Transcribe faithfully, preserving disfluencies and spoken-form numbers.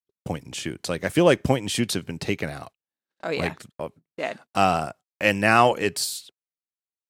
point and shoots. Like I feel like point and shoots have been taken out. Oh yeah, like, dead. Uh, and now it's